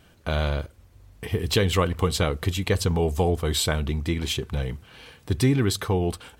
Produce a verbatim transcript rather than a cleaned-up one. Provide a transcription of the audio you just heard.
Uh, James rightly points out, could you get a more Volvo-sounding dealership name? The dealer is called